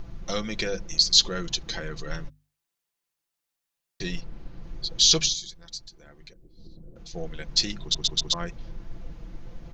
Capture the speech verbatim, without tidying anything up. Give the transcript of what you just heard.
omega is the square root of k over m. T. So substituting that into there, we get the formula T equals I